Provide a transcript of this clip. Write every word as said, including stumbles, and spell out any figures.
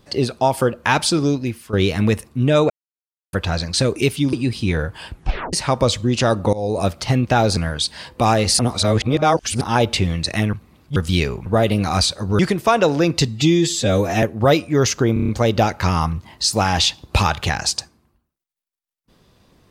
is offered absolutely free and with no advertising. So if you you hear, please help us reach our goal of ten thousanders by so iTunes and review, writing us a review. You can find a link to do so at writeyourscreenplay.com slash podcast.